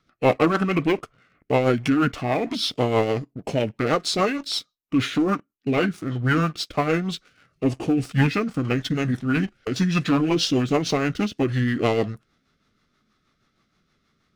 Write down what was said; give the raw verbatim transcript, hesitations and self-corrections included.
Uh, I recommend a book by Gary Taubes uh, called Bad Science, The Short Life and Weird Times of Cold Fusion from nineteen ninety-three. I think he's a journalist, so he's not a scientist, but he um,